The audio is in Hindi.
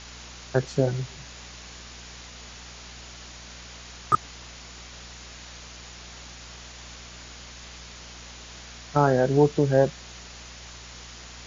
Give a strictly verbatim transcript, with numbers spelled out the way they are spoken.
अच्छा। हाँ यार वो तो है।